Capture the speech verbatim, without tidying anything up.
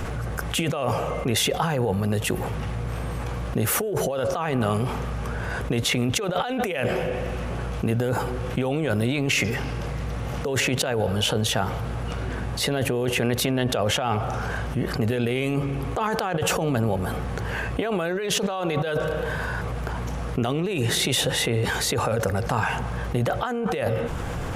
知道你是爱我们的主，你复活的大能，你拯救的恩典，你的永远的应许，都是在我们身上。现在主，求你今天早上，你的灵大大的充满我们，让我们认识到你的能力是是是何等的大，你的恩典